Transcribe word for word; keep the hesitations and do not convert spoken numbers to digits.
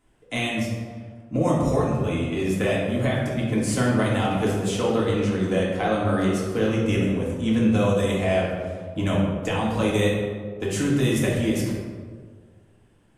And more importantly is that you have to be concerned right now because of the shoulder injury that Kyler Murray is clearly dealing with, even though they have, you know, downplayed it. The truth is that he is